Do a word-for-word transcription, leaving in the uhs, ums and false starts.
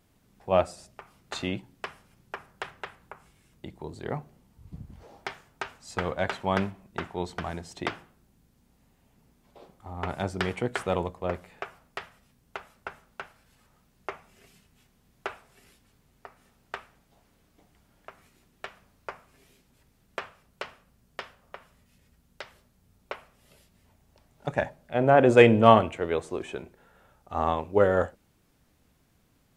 plus t equals zero. So x one equals minus t. Uh, as a matrix, that'll look like okay, and that is a non-trivial solution uh, where